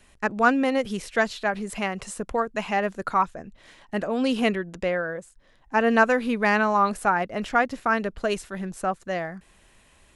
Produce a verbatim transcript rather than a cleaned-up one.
At one minute he stretched out his hand to support the head of the coffin, and only hindered the bearers. At another he ran alongside and tried to find a place for himself there.